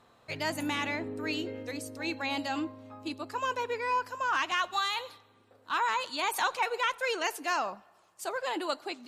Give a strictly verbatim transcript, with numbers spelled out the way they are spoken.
It doesn't matter. Three. There's three random people. Come on, baby girl. Come on. I got one. All right. Yes. Okay, we got three. Let's go. So we're going to do a quick